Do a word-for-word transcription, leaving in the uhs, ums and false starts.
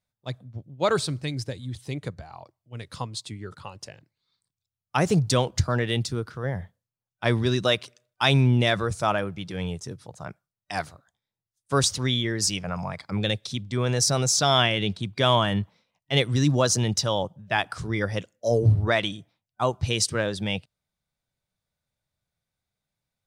Like, what are some things that you think about when it comes to your content? I think don't turn it into a career. I really like, I never thought I would be doing YouTube full time, ever. First three years even, I'm like, I'm going to keep doing this on the side and keep going. And it really wasn't until that career had already outpaced what I was making